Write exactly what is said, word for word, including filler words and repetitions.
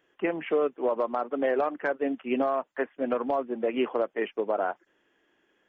تیم شد و به مردم اعلان کردیم که اینا قسم نرمال زندگی خود پیش ببره.